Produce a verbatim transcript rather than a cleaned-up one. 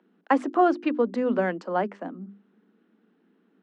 I suppose people do learn to like them.